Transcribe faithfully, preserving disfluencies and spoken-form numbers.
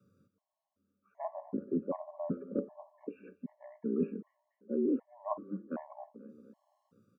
delicious.